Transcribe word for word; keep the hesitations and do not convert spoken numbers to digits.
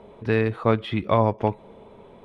Gdy chodzi o